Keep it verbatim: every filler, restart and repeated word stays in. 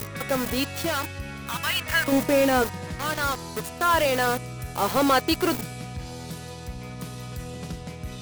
तं वीक्ष्य अवैधरूपेण विस्तारेण अहम् अतिक्रुद्ध